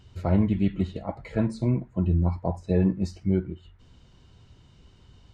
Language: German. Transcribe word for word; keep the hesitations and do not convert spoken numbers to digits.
Feingewebliche Abgrenzung von den Nachbarzellen ist möglich.